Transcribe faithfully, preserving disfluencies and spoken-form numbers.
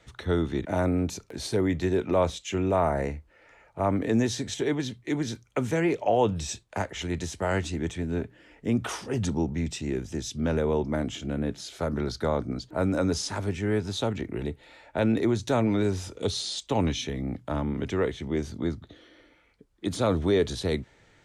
of COVID. And so we did it last July. Um, in this, it was it was a very odd, actually, disparity between the incredible beauty of this mellow old mansion and its fabulous gardens and, and the savagery of the subject, really. And it was done with astonishing, um, directed with, with, it sounds weird to say,